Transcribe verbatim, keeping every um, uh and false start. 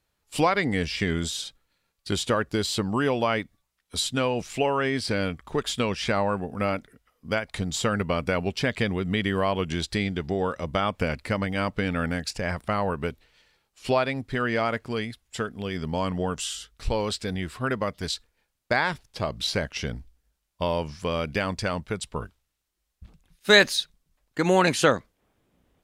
Flooding issues to start this. Some real light snow flurries and quick snow shower, but we're not that concerned about that. We'll check in with meteorologist Dean DeVore about that coming up in our next half hour. But flooding periodically, certainly the Mon Wharf's closed, and you've heard about this bathtub section of uh, downtown Pittsburgh. Fitz, good morning, sir.